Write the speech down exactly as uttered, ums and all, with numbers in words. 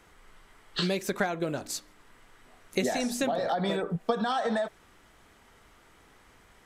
It makes the crowd go nuts. It yes. seems simple. I mean, but, but not in every